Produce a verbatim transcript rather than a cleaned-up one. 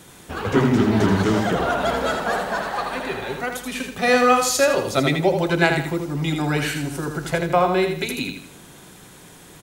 Dum, dum, dum, dum, dum. I don't know, perhaps we should pay her ourselves. I mean, what would an adequate remuneration for a pretend barmaid be?